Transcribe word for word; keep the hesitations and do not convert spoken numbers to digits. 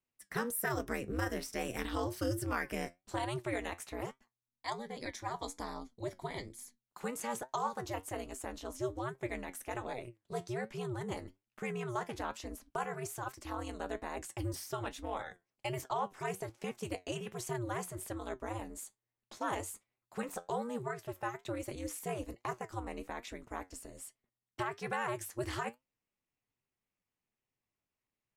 Come celebrate Mother's Day at Whole Foods Market. Planning for your next trip? Elevate your travel style with Quince. Quince has all the jet-setting essentials you'll want for your next getaway, like European linen, premium luggage options, buttery soft Italian leather bags, and so much more. And is all priced at fifty to eighty percent less than similar brands. Plus, Quince only works with factories that use safe and ethical manufacturing practices. Pack your bags with high